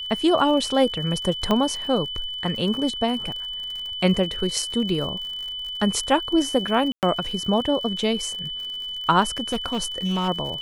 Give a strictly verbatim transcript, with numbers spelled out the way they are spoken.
A few hours later, Mister Thomas Hope, an English banker, entered his studio and, struck with the grandeur of his model of Jason, asked the cost in marble.